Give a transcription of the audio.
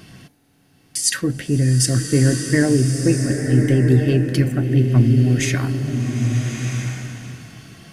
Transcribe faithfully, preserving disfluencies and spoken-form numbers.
Torpedoes are fairly frequently, they behave differently from warshot.